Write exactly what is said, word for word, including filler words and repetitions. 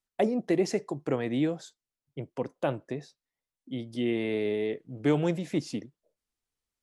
hay intereses comprometidos importantes y que veo muy difícil